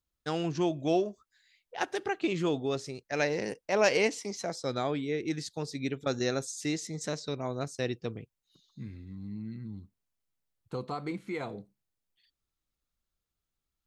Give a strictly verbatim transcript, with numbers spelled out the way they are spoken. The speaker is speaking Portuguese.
não jogou. Até para quem jogou, assim, ela é, ela é sensacional e é, eles conseguiram fazer ela ser sensacional na série também. Hum. Então tá bem fiel.